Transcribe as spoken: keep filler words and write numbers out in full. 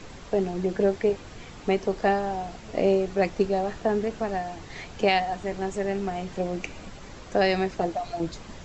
Bueno, yo creo que me toca eh, practicar bastante para que hacer nacer el maestro, porque todavía me falta mucho.